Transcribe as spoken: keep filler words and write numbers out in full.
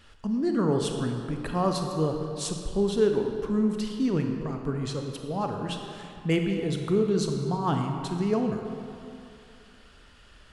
A mineral spring, because of the supposed or proved healing properties of its waters, may be as good as a mine to the owner.